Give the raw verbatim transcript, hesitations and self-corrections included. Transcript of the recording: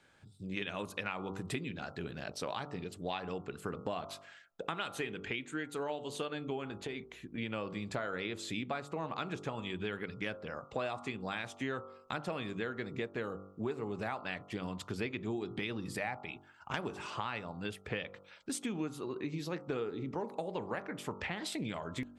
you know, and I will continue not doing that. So I think it's wide open for the Bucks. I'm not saying the Patriots are all of a sudden going to take, you know, the entire A F C by storm. I'm just telling you they're going to get there. Playoff team last year, I'm telling you they're going to get there with or without Mac Jones because they could do it with Bailey Zappi. I was high on this pick. This dude was, he's like the, he broke all the records for passing yards.